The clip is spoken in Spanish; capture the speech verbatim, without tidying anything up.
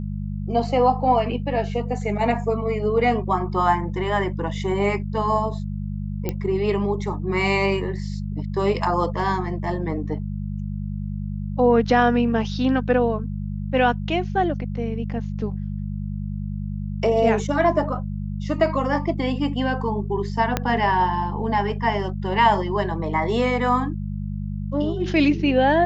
no sé vos cómo venís, pero yo esta semana fue muy dura en cuanto a entrega de proyectos, escribir muchos mails, estoy agotada mentalmente. Oh, ya me imagino, pero, pero ¿a qué es a lo que te dedicas tú? ¿Qué Eh, yo haces? ahora te, aco- yo te acordás que te dije que iba a concursar para una beca de doctorado y bueno, me la dieron ¡Uy, y felicidades!